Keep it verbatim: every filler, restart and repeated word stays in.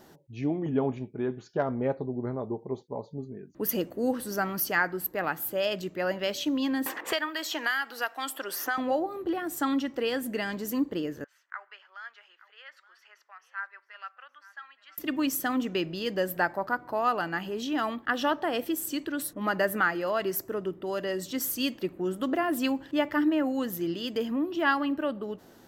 de um milhão de empregos, que é a meta do governador para os próximos meses. Os recursos anunciados pela sede e pela Invest Minas serão destinados à construção ou ampliação de três grandes empresas. A Uberlândia Refrescos, responsável pela produção e distribuição de bebidas da Coca-Cola na região, a J F Citrus, uma das maiores produtoras de cítricos do Brasil, e a Carmeuse, líder mundial em produtos